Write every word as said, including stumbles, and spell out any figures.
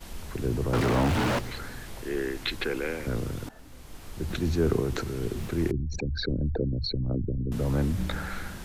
pour les droits de l'homme et tutélaire, euh, et plusieurs autres prix et distinctions internationales dans le domaine